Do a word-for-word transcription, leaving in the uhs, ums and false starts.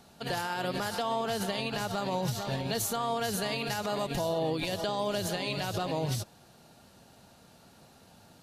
Darmadora Zainabamo, Nesora Zainabamo, Po, Yadora Zainabamo.